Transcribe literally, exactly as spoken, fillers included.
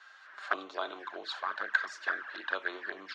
von seinem Großvater Christian Peter Wilhelm